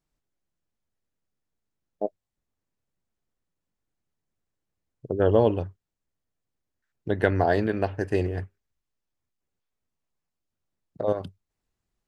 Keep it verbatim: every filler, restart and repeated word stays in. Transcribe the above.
لا لا والله. متجمعين الناحيتين يعني. اه.